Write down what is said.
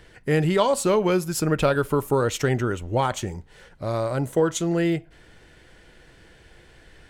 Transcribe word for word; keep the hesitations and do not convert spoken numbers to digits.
And he also was the cinematographer for A Stranger Is Watching. Uh, unfortunately,